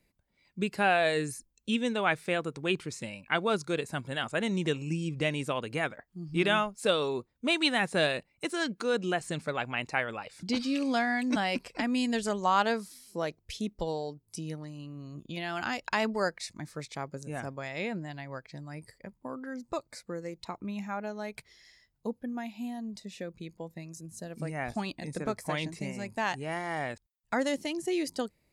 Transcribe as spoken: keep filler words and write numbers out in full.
because even though I failed at the waitressing, I was good at something else. I didn't need to leave Denny's altogether, mm-hmm. you know? So maybe that's a, it's a good lesson for like my entire life. Did you learn like, I mean, there's a lot of like people dealing, you know, and I, I worked, my first job was at yeah. Subway, and then I worked in like Borders Books where they taught me how to like open my hand to show people things instead of like yes, point at the book section, things like that. Yes. Are there things that you still